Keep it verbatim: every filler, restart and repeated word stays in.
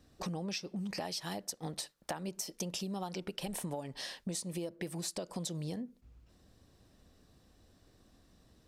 ökonomische Ungleichheit und damit den Klimawandel bekämpfen wollen, müssen wir bewusster konsumieren?